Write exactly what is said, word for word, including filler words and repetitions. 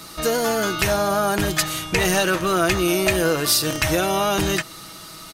ज्ञान मेहरबानी ध्यान